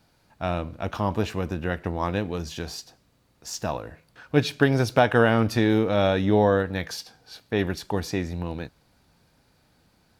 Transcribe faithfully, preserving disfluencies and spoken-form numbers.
um, accomplish what the director wanted was just stellar. Which brings us back around to uh, your next favorite Scorsese moment.